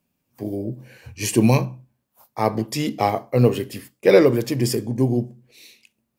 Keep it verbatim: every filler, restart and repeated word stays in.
pour justement aboutir à un objectif. Quel est l'objectif de ces deux groupes?